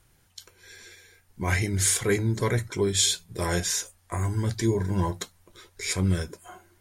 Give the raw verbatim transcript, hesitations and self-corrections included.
Mae hi'n ffrind o'r eglwys ddaeth am y diwrnod llynedd.